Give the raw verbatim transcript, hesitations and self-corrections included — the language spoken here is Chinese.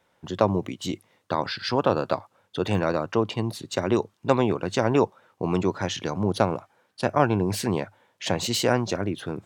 《盗墓笔记》，道是说到的道。昨天聊到周天子驾六，那么有了驾六，我们就开始聊墓葬了。在二零零四年，陕西西安贾里村